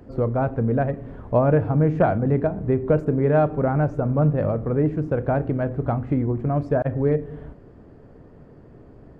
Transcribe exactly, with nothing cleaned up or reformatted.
सौगात मिला है और हमेशा मिलेगा। देवकर से मेरा पुराना संबंध है और प्रदेश सरकार की महत्वाकांक्षी योजनाओं से आए हुए